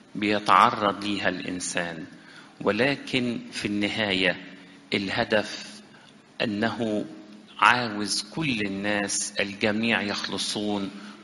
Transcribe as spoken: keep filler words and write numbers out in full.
بيتعرض ليها الإنسان، ولكن في النهاية الهدف أنه عاوز كل الناس الجميع يخلصون